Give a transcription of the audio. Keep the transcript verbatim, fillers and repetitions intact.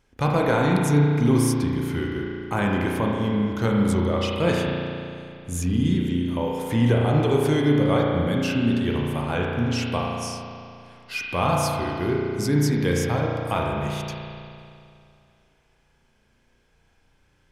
Papageien sind lustige Vögel. Einige von ihnen können sogar sprechen. Sie, wie auch viele andere Vögel, bereiten Menschen mit ihrem Verhalten Spaß. Spaßvögel sind sie deshalb alle nicht.